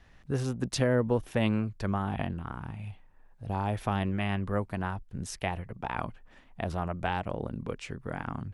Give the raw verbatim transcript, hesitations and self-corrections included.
This is the terrible thing to mine eye, that I find man broken up and scattered about, as on a battle and butcher ground.